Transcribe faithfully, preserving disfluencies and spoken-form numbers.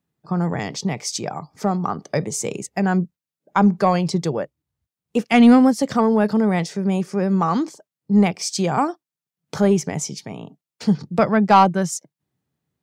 on a ranch next year for a month overseas, and I'm I'm going to do it. If anyone wants to come and work on a ranch for me for a month next year, please message me. But regardless,